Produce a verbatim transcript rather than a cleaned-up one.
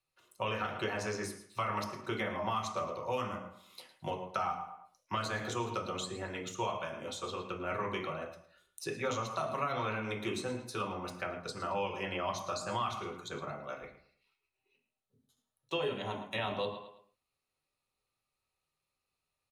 Olihan, kyllähän se siis varmasti kykenevä maastoauto on, mutta mä olisin ehkä suhtautunut siihen niin kuin suopeen, jos olisi ollut tämmöinen Rubicon, että se, jos ostaa Wranglerin, niin kyllä sen silloin mun mielestä kannattaisi mennä all in ja ostaa se maastokykyisen Wrangleri. Toi on ihan, ihan totta.